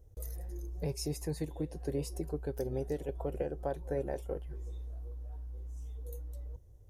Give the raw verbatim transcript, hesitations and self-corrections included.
Existe un circuito turístico que permite recorrer parte del arroyo.